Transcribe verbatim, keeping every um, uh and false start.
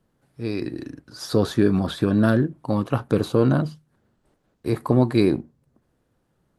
eh, socioemocional con otras personas, es como que